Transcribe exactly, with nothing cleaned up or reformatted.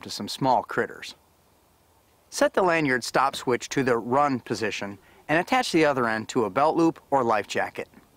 to some small critters. Set the lanyard stop switch to the run position and attach the other end to a belt loop or life jacket.